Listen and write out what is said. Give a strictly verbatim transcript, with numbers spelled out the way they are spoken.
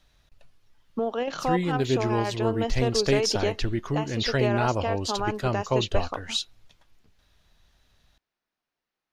Three individuals were retained stateside to recruit and train Navajos to become code talkers.